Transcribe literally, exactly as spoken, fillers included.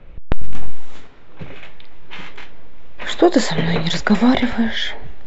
что ты со мной не разговариваешь